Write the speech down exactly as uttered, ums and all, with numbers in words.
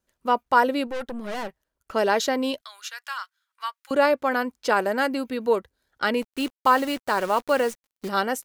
वा पालवी बोट म्हळ्यार खलाश्यांनी अंशतः वा पुरायपणान चालना दिवपी बोट आनी ती पालवी तारवापरस ल्हान आसता.